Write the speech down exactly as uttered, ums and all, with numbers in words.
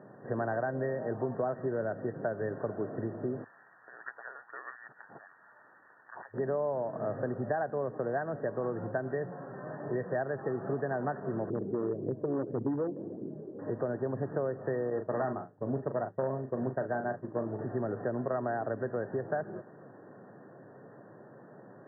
Semana Grande, el punto álgido de las fiestas del Corpus Christi. Quiero felicitar a todos los toledanos y a todos los visitantes y desearles que disfruten al máximo, porque este es un objetivo con el que hemos hecho este programa, con mucho corazón, con muchas ganas y con muchísima ilusión. Un programa repleto de fiestas